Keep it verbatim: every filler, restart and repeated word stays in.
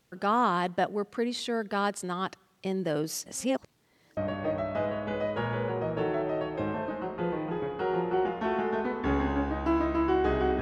God, but we're pretty sure God's not in those seals.